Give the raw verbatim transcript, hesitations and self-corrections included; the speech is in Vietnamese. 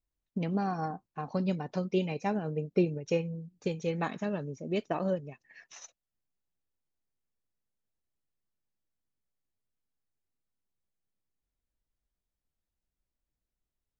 Nếu mà à không, nhưng mà thông tin này chắc là mình tìm ở trên trên trên mạng chắc là mình sẽ biết rõ hơn nhỉ.